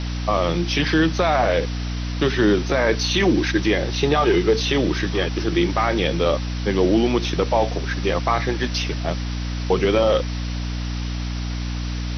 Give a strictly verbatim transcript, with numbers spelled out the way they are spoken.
嗯，其实在就是在七五事件，新疆有一个七五事件，就是零八年的那个乌鲁木齐的暴恐事件发生之前，我觉得